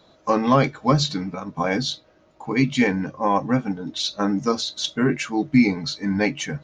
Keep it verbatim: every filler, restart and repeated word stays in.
Unlike Western vampires, Kuei-jin are revenants and thus spiritual beings in nature.